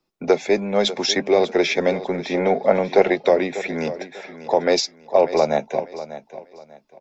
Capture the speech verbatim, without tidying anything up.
De fet, no és possible el creixement continu en un territori finit, com és el planeta.